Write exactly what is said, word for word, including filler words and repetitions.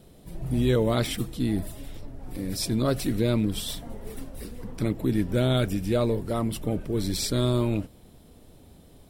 E eu acho que eh, se nós tivermos tranquilidade, dialogarmos com a oposição,